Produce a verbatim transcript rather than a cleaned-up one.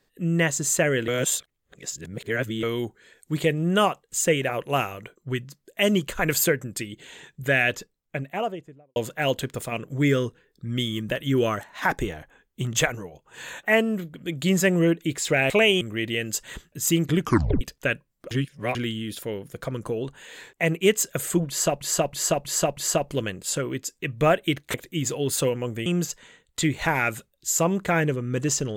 necessarily, I guess the Machiavelli, we cannot say it out loud with any kind of certainty that an elevated level of L-tryptophan will mean that you are happier in general. And ginseng root extract clay ingredients, zinc gluconate that usually used for the common cold, and it's a food sub sub sub sub supplement. So it's but it is also among the aims to have some kind of a medicinal